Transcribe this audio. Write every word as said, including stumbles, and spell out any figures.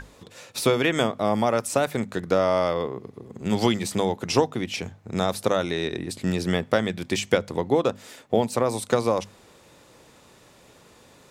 В свое время Марат Сафин, когда ну, вынес Новака Джоковича на Австралии, если не изменять память, две тысячи пятого года, он сразу сказал,